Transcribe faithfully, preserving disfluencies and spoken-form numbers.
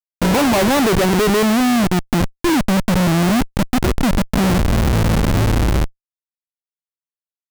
bon moyen de garder les lignes.